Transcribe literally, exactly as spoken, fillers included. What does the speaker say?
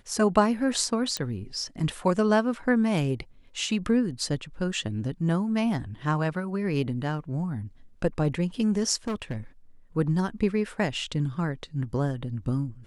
So by her sorceries, and for the love of her maid, she brewed such a potion that no man, however wearied and outworn, but by drinking this philtre, would not be refreshed in heart and blood and bone.